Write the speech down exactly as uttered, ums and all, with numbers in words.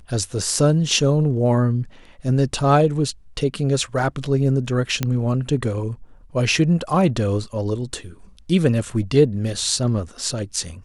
as the sun shone warm and the tide was taking us rapidly in the direction we wanted to go, why shouldn't I doze a little too, even if we did miss some of the sightseeing?